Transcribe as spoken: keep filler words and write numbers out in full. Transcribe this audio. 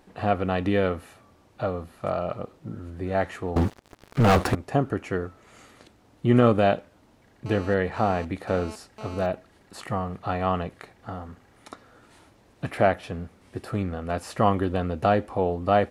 have an idea of of uh, the actual melting temperature, you know that they're very high because of that strong ionic um, attraction between them. That's stronger than the dipole. Dipole